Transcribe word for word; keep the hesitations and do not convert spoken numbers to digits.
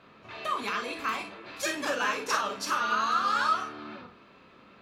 豆芽擂台真的来找茬。